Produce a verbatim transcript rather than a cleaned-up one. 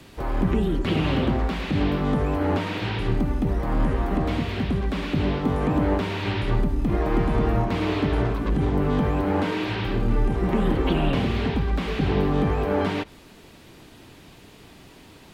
Beat me.